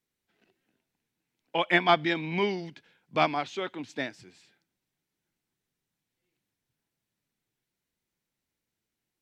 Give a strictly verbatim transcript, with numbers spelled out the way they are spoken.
Or am I being moved by my circumstances?